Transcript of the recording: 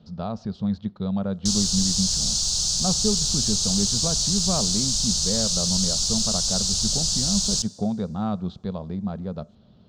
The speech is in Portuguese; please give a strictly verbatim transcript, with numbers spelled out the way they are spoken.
das sessões de Câmara de dois mil e vinte e um. Nasceu de sugestão legislativa a lei que veda a nomeação para cargos de confiança de condenados pela Lei Maria da